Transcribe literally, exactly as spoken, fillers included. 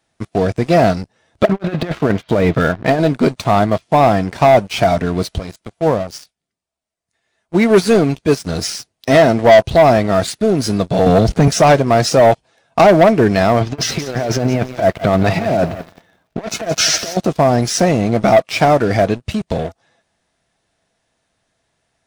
and forth again, but with a different flavor, and in good time a fine cod chowder was placed before us. We resumed business, and while plying our spoons in the bowl, thinks I to myself, I wonder now if this here has any effect on the head. What's that stultifying saying about chowder-headed people?